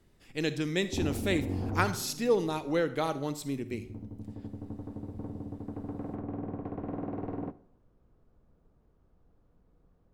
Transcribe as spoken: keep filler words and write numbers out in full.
in a dimension of faith, I'm still not where God wants me to be.